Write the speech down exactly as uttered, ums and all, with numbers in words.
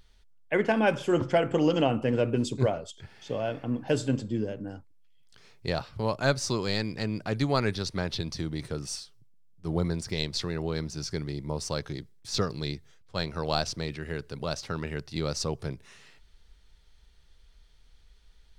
Every time I've sort of tried to put a limit on things, I've been surprised. So I, I'm hesitant to do that now. Yeah, well, absolutely. And and I do want to just mention, too, because the women's game, Serena Williams is going to be most likely certainly playing her last major here at the last tournament here at the U S Open.